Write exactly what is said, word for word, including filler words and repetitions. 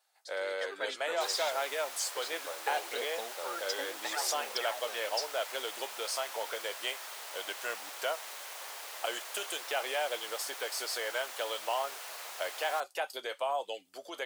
Euh, le meilleur score en guerre disponible après euh, les cinq de la première ronde, après le groupe de cinq qu'on connaît bien euh, depuis un bout de temps. A eu toute une carrière à l'Université Texas A and M, Kellen Mond, euh, quarante-quatre départs, donc beaucoup